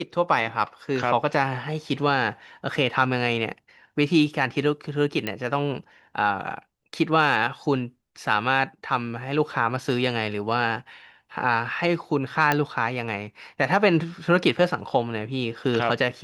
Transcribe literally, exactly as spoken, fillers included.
คิดทั่วไปครับคือเขาก็ครับจะให้คิดว่าโอเคทำยังไงเนี่ยวิธีการคิดธุรกิจเนี่ยจะต้องอ่าคิดว่าคุณสามารถทำให้ลูกค้ามาซื้อยังไงหรือว่าอ่าให้คุณค่าลูกค้ายังไงแต่ถ้าเป็นธุรกิจเพื่อสังคมเนี่ยพี่คือเขาจะครับ